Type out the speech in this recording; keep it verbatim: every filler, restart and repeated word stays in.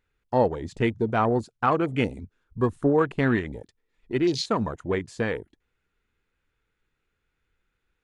Always take the bowels out of game before carrying it. It is so much weight saved.